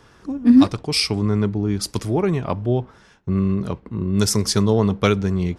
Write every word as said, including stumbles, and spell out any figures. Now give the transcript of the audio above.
mm-hmm. а також, що вони не були спотворені або несанкціоновано передані